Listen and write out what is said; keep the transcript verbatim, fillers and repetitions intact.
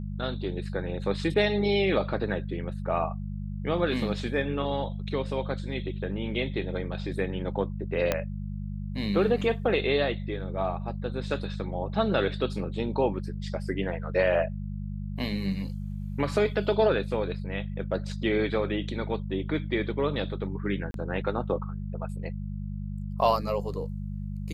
なんていうんですかね、その自然には勝てないと言いますか、今までそのうん。自然の競争を勝ち抜いてきた人間っていうのが今自然に残ってて、うんうんどれだけやっぱり エーアイ っていうのが発達したとしても、単なる一つの人工物にしか過ぎないので、うん。うんうんうん。まあそういったところでそうですね、やっぱ地球上で生き残っていくっていうところにはとても不利なんじゃないかなとは感じてますね。ああ、なるほど。